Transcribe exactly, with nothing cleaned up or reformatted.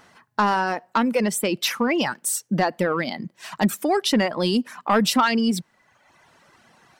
uh, I'm going to say, trance that they're in. Unfortunately, our Chinese